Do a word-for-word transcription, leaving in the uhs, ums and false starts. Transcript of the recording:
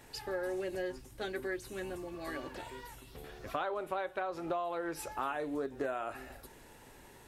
for when the Thunderbirds win the Memorial Cup. If I won five thousand dollars, I would uh,